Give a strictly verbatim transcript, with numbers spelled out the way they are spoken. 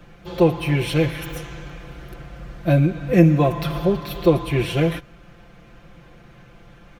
tot je zegt en in wat God tot je zegt,